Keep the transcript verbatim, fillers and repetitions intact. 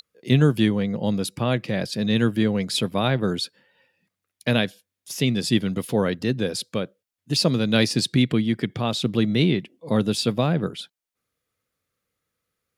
interviewing on this podcast and interviewing survivors, and I've seen this even before I did this, but they're some of the nicest people you could possibly meet are the survivors.